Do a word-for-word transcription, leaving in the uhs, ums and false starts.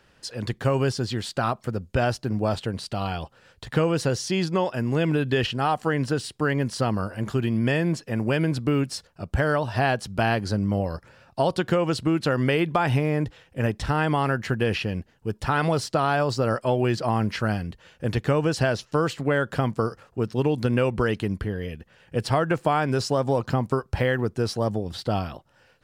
and Tecovas as your stop for the best in Western style. Tecovas has seasonal and limited edition offerings this spring and summer, including men's and women's boots, apparel, hats, bags, and more. All Tecovas boots are made by hand in a time-honored tradition with timeless styles that are always on trend. And Tecovas has first-wear comfort with little to no break-in period. It's hard to find this level of comfort paired with this level of style.